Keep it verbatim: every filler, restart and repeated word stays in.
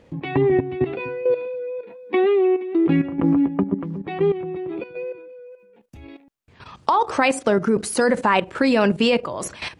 All Chrysler Group certified pre-owned vehicles